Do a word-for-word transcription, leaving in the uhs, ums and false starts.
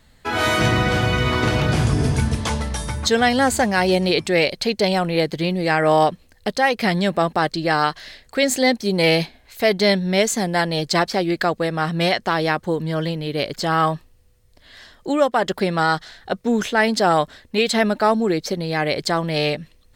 ဇွန်လဆယ့်ငါးရက်နေ့အတွက်ထိပ်တန်းရောက်နေတဲ့သတင်းတွေကတော့အတိုက်အခံညွန့်ပေါင်းပါတီဟာ Queensland ပြည်နယ် Fedden မဲဆန္ဒနယ်ကြားဖြတ်ရွေးကောက်ပွဲမှာမဲအသာရဖို့မျှော်လင့်နေတဲ့အကြောင်းဥရောပတခွင်မှာအပူလှိုင်းကြောင့်နေထိုင်မကောင်းမှုတွေဖြစ်နေရတဲ့အကြောင်းနဲ့